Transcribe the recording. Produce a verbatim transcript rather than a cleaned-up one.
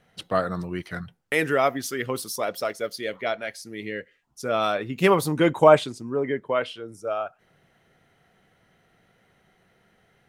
Brighton on the weekend. Andrew, obviously, host of Slabstocks F C, I've got next to me here. It's, uh, he came up with some good questions, some really good questions. Uh,